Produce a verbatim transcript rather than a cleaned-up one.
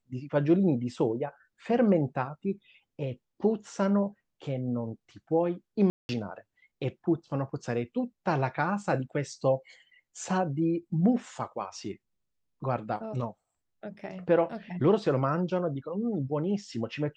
di fagiolini di soia fermentati e puzzano che non ti puoi immaginare. E puz- fanno puzzare tutta la casa di questo, sa di muffa quasi. Guarda, Oh, no. ok, Però ok. loro se lo mangiano e dicono, "Mm, buonissimo, ci metto